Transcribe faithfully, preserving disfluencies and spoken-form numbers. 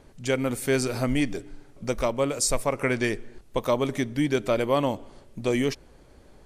جنرال فیض حمید د کابل سفر کړی دی. په کابل کې دوی د طالبانو د یو